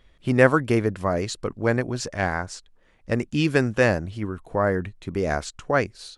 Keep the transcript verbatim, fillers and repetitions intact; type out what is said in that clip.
He never gave advice but when it was asked, and even then he required to be asked twice.